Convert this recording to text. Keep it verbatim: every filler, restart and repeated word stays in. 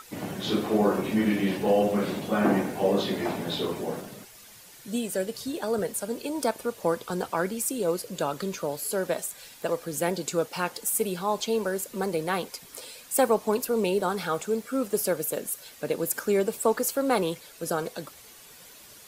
support and community involvement in planning, policy making, and so forth. These are the key elements of an in-depth report on the R D C O's Dog Control Service that were presented to a packed City Hall chambers Monday night. Several points were made on how to improve the services, but it was clear the focus for many was on